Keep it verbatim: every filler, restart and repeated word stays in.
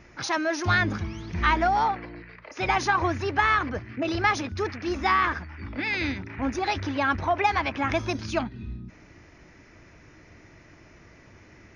cherche à me joindre. Allô? C'est l'agent Rosie Barbe, mais l'image est toute bizarre. Hmm, on dirait qu'il y a un problème avec la réception.